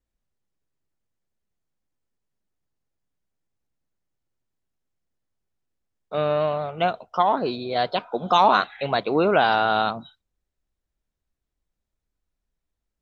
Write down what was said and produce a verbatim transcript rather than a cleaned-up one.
Ờ, nếu khó thì à, chắc cũng có á, nhưng mà chủ yếu là